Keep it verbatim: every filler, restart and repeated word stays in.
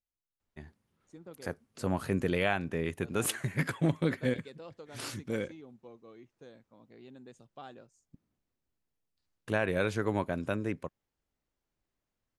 Siento O que, sea, que, somos gente elegante, ¿viste? Entonces, total, como total, y que... que todos tocan música así un poco, ¿viste? Como que vienen de esos palos. Claro, y ahora yo como cantante y por